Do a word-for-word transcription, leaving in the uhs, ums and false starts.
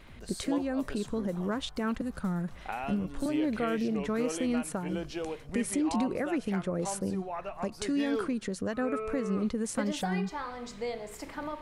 The two young people had rushed down to the car and were pulling their guardian joyously inside. They seemed to do everything joyously, like two young creatures let out of prison into the sunshine. The design challenge then is to come up